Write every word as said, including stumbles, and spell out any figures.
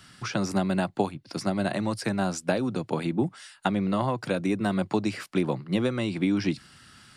Motion znamená pohyb, to znamená, emócie nás dajú do pohybu a my mnohokrát jednáme pod ich vplyvom. Nevieme ich využiť